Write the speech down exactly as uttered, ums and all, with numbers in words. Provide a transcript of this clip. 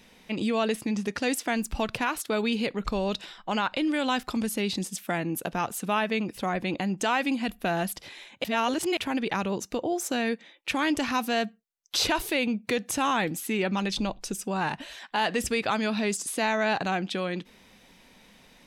You are listening to the Close Friends podcast, where we hit record on our in real life conversations as friends about surviving, thriving, and diving headfirst. If you are listening, trying to be adults, but also trying to have a chuffing good time. See, I managed not to swear. Uh, this week, I'm your host, Sarah, and I'm joined